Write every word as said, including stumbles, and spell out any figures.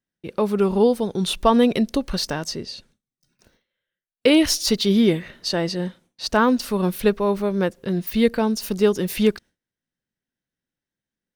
over de rol van ontspanning in topprestaties. Eerst zit je hier, zei ze, staand voor een flipover met een vierkant verdeeld in vier